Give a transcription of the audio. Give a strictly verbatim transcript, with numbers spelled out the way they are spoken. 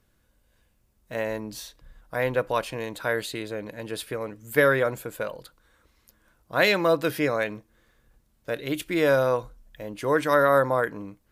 And I end up watching an entire season and just feeling very unfulfilled. I am of the feeling that H B O and George R R. Martin